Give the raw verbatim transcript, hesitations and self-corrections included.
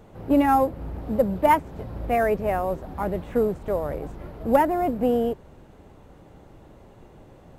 You know, the best fairy tales are the true stories, whether it be